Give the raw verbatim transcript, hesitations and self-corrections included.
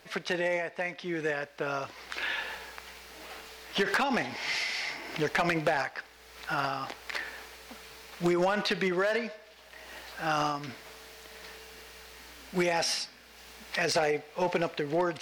For today, I thank you that uh, you're coming. You're coming back. Uh, we want to be ready. Um, we ask, as I open up the Word